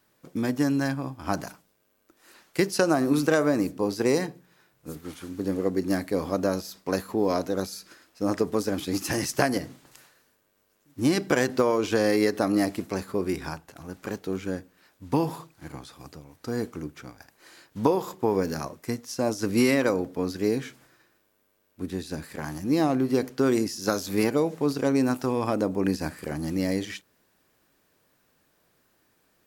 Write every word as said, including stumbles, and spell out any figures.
medeného hada. Keď sa naň uzdravený pozrie, budem robiť nejakého hada z plechu a teraz sa na to pozriem, že nič sa nestane. Nie preto, že je tam nejaký plechový had, ale preto, že Boh rozhodol. To je kľúčové. Boh povedal, keď sa s vierou pozrieš, budeš zachránený. A ľudia, ktorí za s vierou pozreli na toho hada, boli zachránení. A Ježiš